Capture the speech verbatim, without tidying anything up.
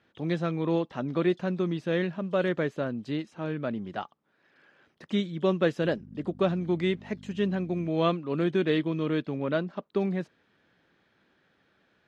동해상으로 단거리 탄도미사일 한 발을 발사한 지 사흘 만입니다. 특히 이번 발사는 미국과 한국이 핵추진 항공모함 로널드 레이건호를 동원한 합동 해상